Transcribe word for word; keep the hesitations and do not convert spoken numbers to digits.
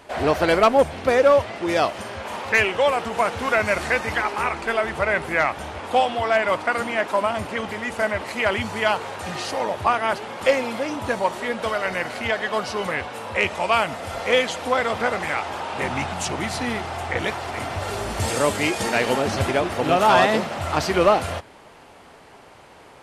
Lo celebramos, pero cuidado. Que el gol a tu factura energética marque la diferencia. Como la aerotermia Ecodan, que utiliza energía limpia y solo pagas el veinte por ciento de la energía que consumes. Ecodan es tu aerotermia de Mitsubishi Electric. Rocky, Dai Gómez se ha tirado como lo da, ¿eh? Así lo da.